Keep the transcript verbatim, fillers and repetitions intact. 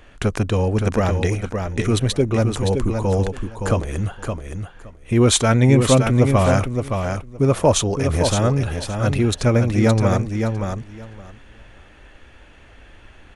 at the door with the brandy. It was Mister Glenthorpe who called, "Come in, come in." He was standing in front of the fire, with a fossil in his hand, and he was telling the young man,